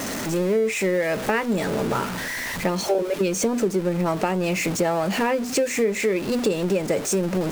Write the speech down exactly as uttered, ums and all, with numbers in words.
已经认识八年了嘛，然后我们也相处基本上八年时间了，他就是是一点一点在进步，